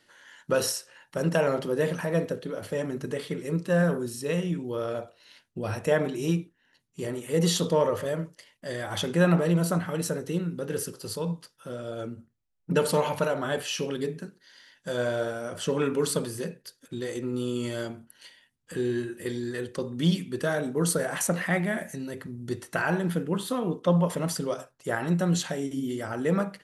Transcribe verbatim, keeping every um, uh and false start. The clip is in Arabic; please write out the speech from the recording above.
بس فانت لما بتبقى داخل حاجه انت بتبقى فاهم انت داخل امتى وازاي و... وهتعمل ايه. يعني هي دي الشطاره، فاهم؟ آه عشان كده انا بقالي مثلا حوالي سنتين بدرس اقتصاد. آه ده بصراحه فرق معايا في الشغل جدا، آه في شغل البورصه بالذات، لاني آه، ال- ال- التطبيق بتاع البورصة هي أحسن حاجة إنك بتتعلم في البورصة وتطبق في نفس الوقت. يعني أنت مش هيعلمك